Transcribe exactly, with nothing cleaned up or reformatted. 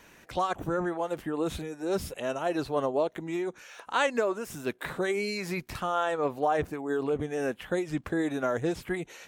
Clock for everyone if you're listening to this, and I just want to welcome you. I know this is a crazy time of life that we're living in, a crazy period in our history.